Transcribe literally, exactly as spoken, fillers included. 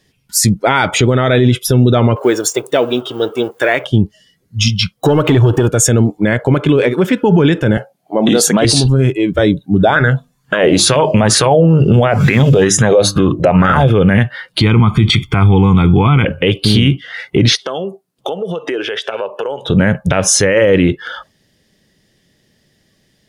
Se, ah, chegou na hora ali, eles precisam mudar uma coisa, você tem que ter alguém que mantenha um tracking de, de como aquele roteiro tá sendo, né? Como aquilo... É o efeito borboleta, né? Uma mudança isso, aqui, mas, como vai, vai mudar, né? É, e só, mas só um, um adendo a esse negócio do, da Marvel, né? Que era uma crítica que tá rolando agora, é que hum. eles estão... Como o roteiro já estava pronto, né? Da série...